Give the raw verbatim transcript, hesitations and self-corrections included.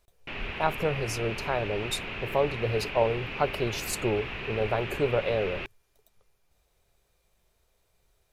After his retirement, he founded his own hockey school in the Vancouver area.